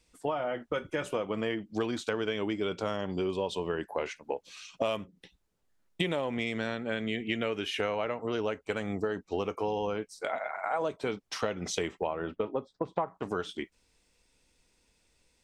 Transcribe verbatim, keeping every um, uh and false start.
flag, but guess what? When they released everything a week at a time, it was also very questionable. Um, you know me, man, and you you know the show. I don't really like getting very political. It's I, I like to tread in safe waters, but let's let's talk diversity.